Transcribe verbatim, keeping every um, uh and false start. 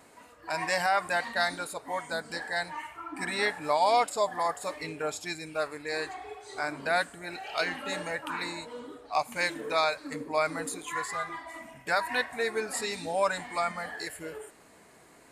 and they have that kind of support that they can create lots of lots of industries in the village, and that will ultimately affect the employment situation. Definitely will see more employment if